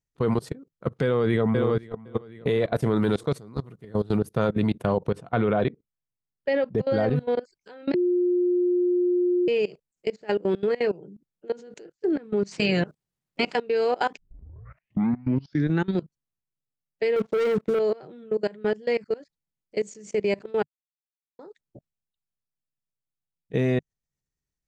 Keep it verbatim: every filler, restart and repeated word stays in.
podemos ir, pero digamos, pero, digamos eh, hacemos menos cosas, ¿no? Porque digamos uno está limitado pues al horario Pero de playa. podemos, a mí que es algo nuevo. Nosotros no hemos ido. En cambio, aquí hemos ido en la moto. Pero, por ejemplo, un lugar más lejos, eso sería como, ¿no? Eh,